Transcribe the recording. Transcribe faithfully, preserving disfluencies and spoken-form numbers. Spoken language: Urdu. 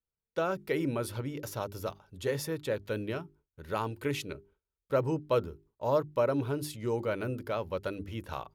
تا کئی مذہبی اساتذہ جیسے چیتنیا، رام کرشن، پربھوپد اور پرمہنس یوگانند کا وطن بھی تھا۔